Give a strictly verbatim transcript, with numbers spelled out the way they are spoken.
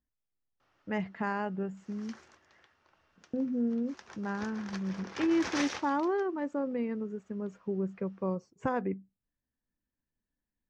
mercado, assim. Uhum, mármore. Isso, me fala mais ou menos assim umas ruas que eu posso, sabe?